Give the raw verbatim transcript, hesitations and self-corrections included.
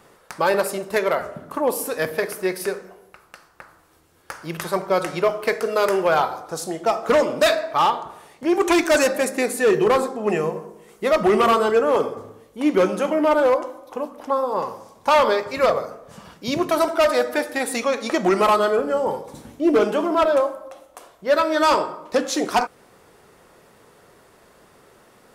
마이너스 인테그랄 크로스 에프엑스 디엑스 이부터 삼까지 이렇게 끝나는 거야. 됐습니까? 그런데 봐. 일부터 이까지 에프엑스 디엑스의 노란색 부분이요. 얘가 뭘 말하냐면은 이 면적을 말해요. 그렇구나. 다음에 이리 와봐요. 이부터 삼까지 에프엑스 디엑스 이거 이게 뭘 말하냐면요. 이 면적을 말해요. 얘랑 얘랑 대칭 같